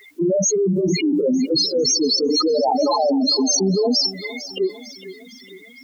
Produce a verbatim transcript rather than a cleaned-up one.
más invisibles, especias de flora fauna sensibles que